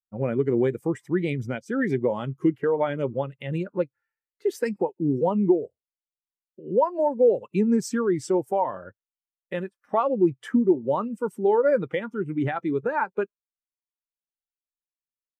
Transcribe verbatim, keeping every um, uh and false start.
And when I look at the way the first three games in that series have gone, could Carolina have won any? Like, just think what one goal, one more goal in this series so far, and it's probably two to one for Florida, and the Panthers would be happy with that. But